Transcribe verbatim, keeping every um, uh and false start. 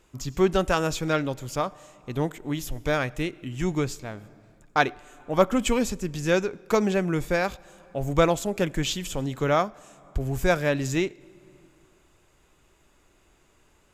Un petit peu d'international dans tout ça. Et donc, oui, son père était yougoslave. Allez, on va clôturer cet épisode comme j'aime le faire en vous balançant quelques chiffres sur Nicolas pour vous faire réaliser